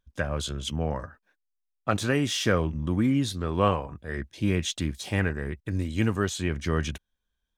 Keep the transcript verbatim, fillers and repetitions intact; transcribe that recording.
thousands more. On today's show, Louise Milone, a P H D candidate in the University of Georgia